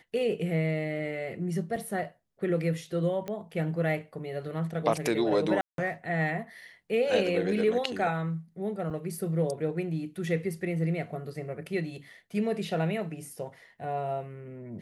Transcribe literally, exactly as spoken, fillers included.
E eh, mi sono persa quello che è uscito dopo, che ancora ecco, mi ha dato un'altra cosa che Parte devo due, due. recuperare. eh, Eh, E dovrei Willy vederla anch'io. Wonka, Wonka non l'ho visto proprio, quindi tu c'hai più esperienza di me a quanto sembra, perché io di Timothy Chalamet ho visto ehm,